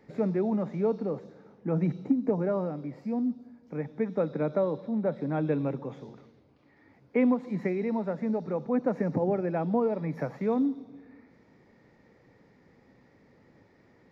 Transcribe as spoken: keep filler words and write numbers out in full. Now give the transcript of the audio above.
de unos y otros los distintos grados de ambición respecto al Tratado Fundacional del Mercosur. Hemos y seguiremos haciendo propuestas en favor de la modernización